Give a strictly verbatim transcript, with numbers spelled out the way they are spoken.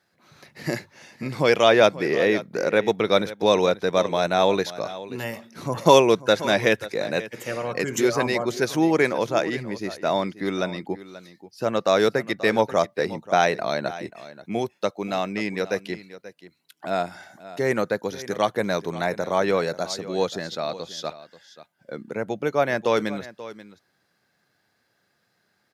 Noi rajat, niin ei republikaanispuolueet puolueet ei varmaan enää olisikaan ollut tässä näin hetkeen. Et, et kyllä se, niinku, se suurin osa ihmisistä on kyllä, niinku, sanotaan jotenkin demokraatteihin päin ainakin, mutta kun nämä on niin jotenkin äh, keinotekoisesti rakenneltu näitä rajoja tässä vuosien saatossa, republikaanien toiminnasta